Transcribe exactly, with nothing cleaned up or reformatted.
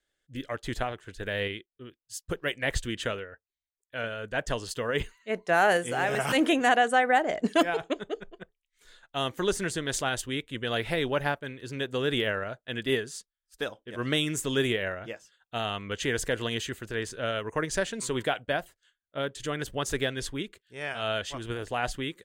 the, our two topics for today put right next to each other. Uh, that tells a story. It does. Yeah. I was thinking that as I read it. Yeah. um, for listeners who missed last week, you'd be like, hey, what happened? Isn't it the Lydia era? And it is. Still. It yes. remains the Lydia era. Yes. Um, but she had a scheduling issue for today's uh, recording session. Mm-hmm. So we've got Beth uh, to join us once again this week. Yeah. Uh, she well, was with us last week.